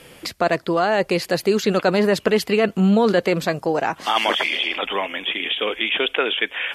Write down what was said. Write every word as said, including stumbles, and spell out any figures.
per actuar aquest estiu, sinó que a més després triguen molt de temps en cobrar. Ah, sí, sí, naturalment, sí. Això, això està desfet.